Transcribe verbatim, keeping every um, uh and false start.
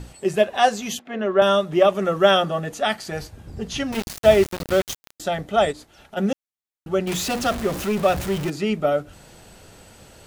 is that as you spin around the oven around on its axis, the chimney stays in virtually the same place. And this is when you set up your three by three gazebo,